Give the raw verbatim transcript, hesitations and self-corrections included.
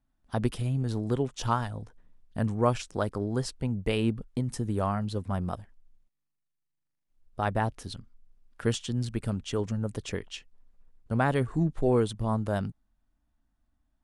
I became as a little child and rushed like a lisping babe into the arms of my mother. By baptism, Christians become children of the Church, no matter who pours upon them.